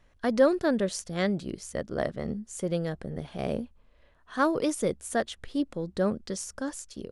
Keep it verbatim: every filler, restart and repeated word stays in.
"I don't understand you," said Levin, sitting up in the hay. "How is it such people don't disgust you?"